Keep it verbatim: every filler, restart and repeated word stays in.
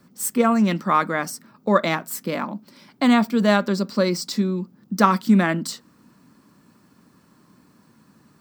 scaling in progress, or at scale. And after that, there's a place to document